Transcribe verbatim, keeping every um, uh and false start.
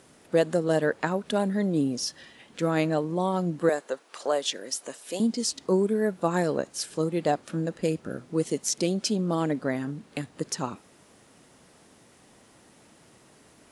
read the letter out on her knees, drawing a long breath of pleasure as the faintest odor of violets floated up from the paper with its dainty monogram at the top.